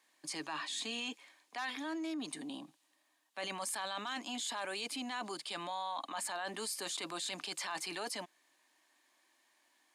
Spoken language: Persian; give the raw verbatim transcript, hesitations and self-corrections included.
وحشی دقیقاً نمیدونیم، ولی مسلماً این شرایطی نبود که ما مثلا دوست داشته باشیم که تعطیلات